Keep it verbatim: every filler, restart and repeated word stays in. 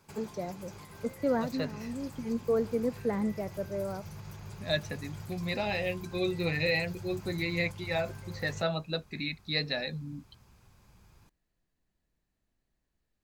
Call क्या है। उसके बाद अच्छा मैं आऊंगी इस एंड कॉल के लिए। प्लान क्या कर रहे हो आप? अच्छा जी, तो मेरा एंड गोल जो है, एंड गोल तो यही है कि यार कुछ ऐसा मतलब क्रिएट किया जाए